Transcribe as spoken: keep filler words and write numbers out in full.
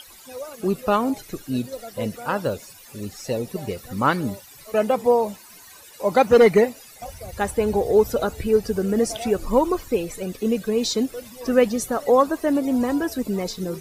We pound to eat, and others we sell to get money. Kasengo also appealed to the Ministry of Home Affairs and Immigration to register all the family members with national